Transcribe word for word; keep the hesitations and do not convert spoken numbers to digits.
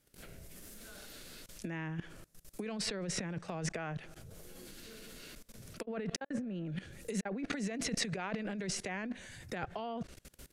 Nah, we don't serve a Santa Claus God. But what it does mean is that we present it to God and understand that all